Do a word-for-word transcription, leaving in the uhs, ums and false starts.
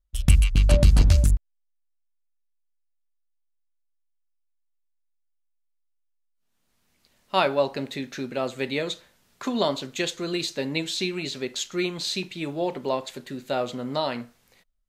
Hi, welcome to Troubadour's Videos. Coulons have just released their new series of extreme C P U water blocks for two thousand nine.